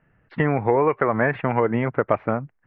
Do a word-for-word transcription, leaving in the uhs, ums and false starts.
Tinha um rolo, pelo menos, tinha um rolinho foi passando.